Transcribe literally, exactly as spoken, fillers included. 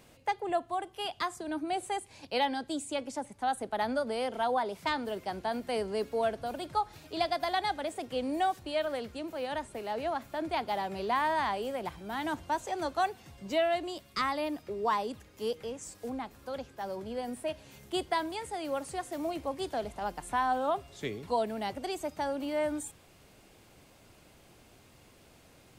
espectáculo porque hace unos meses era noticia que ella se estaba separando de Rauw Alejandro, el cantante de Puerto Rico, y la catalana parece que no pierde el tiempo y ahora se la vio bastante acaramelada ahí de las manos, paseando con Jeremy Allen White, que es un actor estadounidense que también se divorció hace muy poquito. Él estaba casado sí. con una actriz estadounidense.